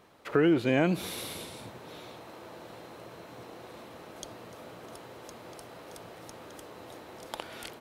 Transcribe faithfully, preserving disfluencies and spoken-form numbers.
Screws in.